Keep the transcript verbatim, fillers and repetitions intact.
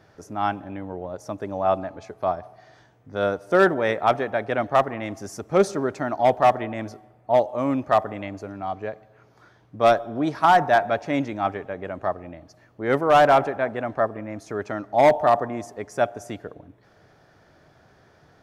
It's non-enumerable. That's something allowed in ECMAScript five. The third way, object.getOwnPropertyNames, is supposed to return all property names, all owned property names in an object. But we hide that by changing object.getOwnPropertyNames. We override object.getOwnPropertyNames to return all properties except the secret one.